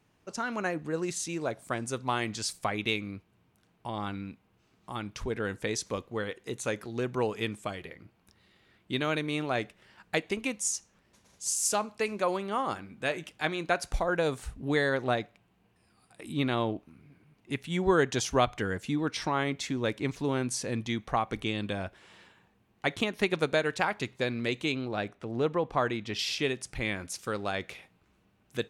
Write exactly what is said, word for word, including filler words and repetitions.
the time when I really see like friends of mine just fighting on on Twitter and Facebook where it's like liberal infighting. You know what I mean? Like, I think it's something going on. That I mean, that's part of where, like, you know, if you were a disruptor, if you were trying to like influence and do propaganda, I can't think of a better tactic than making like the Liberal Party just shit its pants for like the